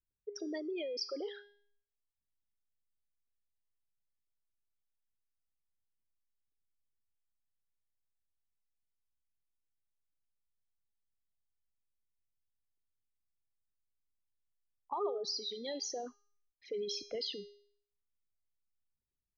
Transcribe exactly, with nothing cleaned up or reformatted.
ton année euh, scolaire? Oh, c'est génial ça! Félicitations!